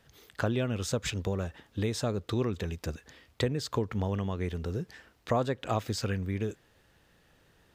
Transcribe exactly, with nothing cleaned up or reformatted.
கல்யாண ரிசப்ஷன் போல லேசாக தூறல் தெளித்தது. டென்னிஸ் கோர்ட் மௌனமாக இருந்தது. ப்ராஜெக்ட் ஆஃபீஸரின் வீடு